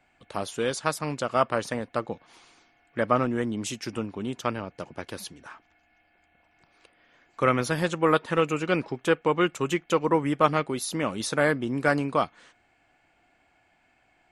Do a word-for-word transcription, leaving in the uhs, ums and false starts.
다수의 사상자가 발생했다고 레바논 유엔 임시주둔군이 전해왔다고 밝혔습니다. 그러면서 헤즈볼라 테러 조직은 국제법을 조직적으로 위반하고 있으며 이스라엘 민간인과